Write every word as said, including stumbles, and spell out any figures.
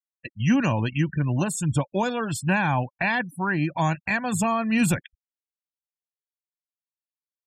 You know that you can listen to Oilers Now ad-free on Amazon Music.